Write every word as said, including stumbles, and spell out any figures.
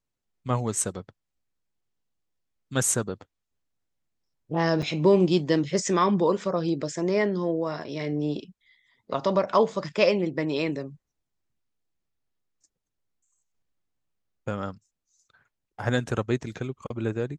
ما هو السبب؟ ما السبب؟ أنا بحبهم جدا، بحس معاهم بألفة رهيبة. ثانيا هو يعني يعتبر أوفى كائن للبني آدم. تمام. هل أنت ربيت الكلب قبل ذلك؟